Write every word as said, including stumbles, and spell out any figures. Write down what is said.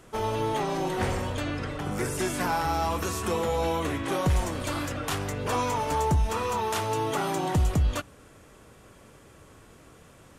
This is how the story goes. Oh.